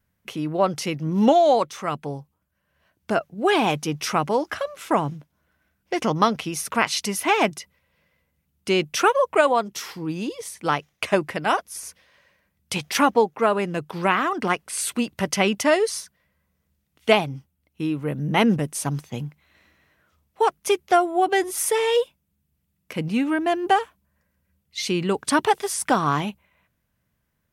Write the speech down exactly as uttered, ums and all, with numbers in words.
He wanted more trouble. But where did trouble come from? Little Monkey scratched his head. Did trouble grow on trees, like coconuts? Did trouble grow in the ground, like sweet potatoes? Then he remembered something. What did the woman say? Can you remember? She looked up at the sky